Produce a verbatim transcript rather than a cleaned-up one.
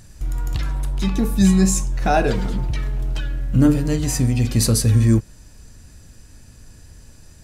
O que que eu fiz nesse cara, mano? Na verdade, esse vídeo aqui só serviu